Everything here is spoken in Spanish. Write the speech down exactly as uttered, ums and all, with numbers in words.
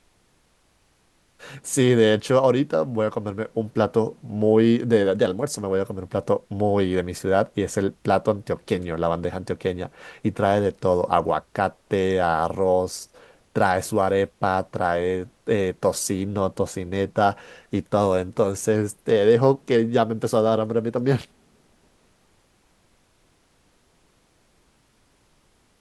Sí, de hecho, ahorita voy a comerme un plato muy de, de almuerzo, me voy a comer un plato muy de mi ciudad y es el plato antioqueño, la bandeja antioqueña. Y trae de todo, aguacate, arroz, trae su arepa, trae eh, tocino, tocineta y todo. Entonces, te dejo que ya me empezó a dar hambre a mí también.